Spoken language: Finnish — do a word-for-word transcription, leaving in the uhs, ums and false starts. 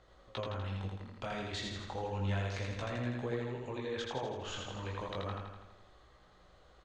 kotona niin kuin päivisin koulun jälkeen tai ennen kuin ei oli edes koulussa, kun oli kotona